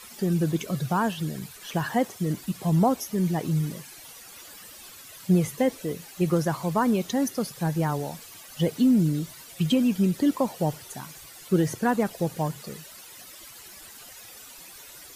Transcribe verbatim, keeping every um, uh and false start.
tym, by być odważnym, szlachetnym i pomocnym dla innych. Niestety jego zachowanie często sprawiało, że inni widzieli w nim tylko chłopca, który sprawia kłopoty.